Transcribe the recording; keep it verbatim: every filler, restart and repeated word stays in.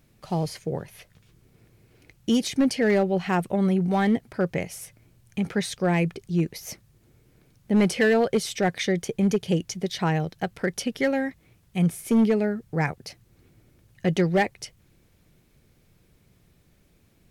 calls forth. Each material will have only one purpose and prescribed use. The material is structured to indicate to the child a particular and singular route, a direct